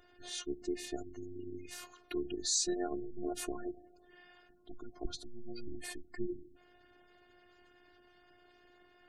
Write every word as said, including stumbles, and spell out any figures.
souhaité faire des photos de cerfs dans la forêt. Donc pour l'instant, je n'ai fait que